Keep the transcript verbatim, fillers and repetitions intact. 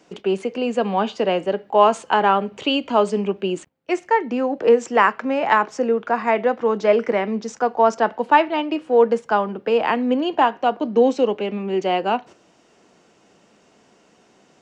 which basically is a moisturizer, costs around three thousand rupees. इसका dupe is Lakme absolute का hydra pro gel cream, जिसका cost आपको five ninety four discount पे, and mini pack तो आपको दो सौ रुपये में मिल जाएगा।